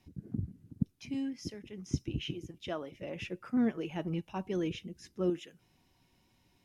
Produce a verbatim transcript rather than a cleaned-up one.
Two certain species of jellyfish are currently having a population explosion.